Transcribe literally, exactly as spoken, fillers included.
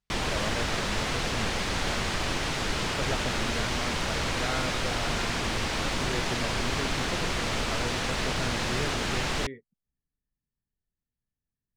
Pues la comunidad más barata, de tener un equipo, porque a ver, estas cosas en el día, porque es que